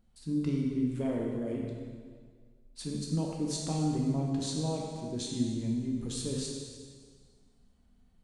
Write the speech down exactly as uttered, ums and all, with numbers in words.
indeed be very great, since notwithstanding my dislike to this union you persist.